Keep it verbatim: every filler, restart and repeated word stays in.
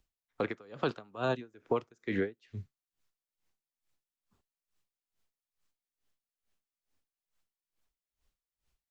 porque todavía faltan varios deportes que yo he hecho.